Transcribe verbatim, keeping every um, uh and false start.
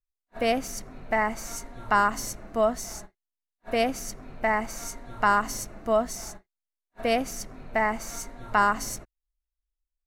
Bis, bes, bas, bus. Bis, bes, bas, bus. Bis, bes, bas.